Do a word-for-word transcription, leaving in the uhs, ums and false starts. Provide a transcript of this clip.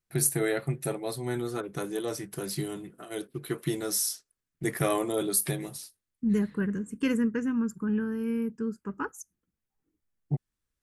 Pues te voy a contar más o menos a detalle la situación, a ver tú qué opinas de cada uno de los temas. De acuerdo. Si quieres, empecemos con lo de tus papás.